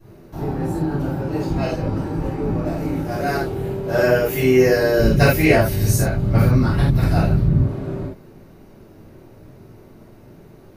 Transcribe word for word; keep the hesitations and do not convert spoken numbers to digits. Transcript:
في ترفيه في الساعة ما فما حتى خالق.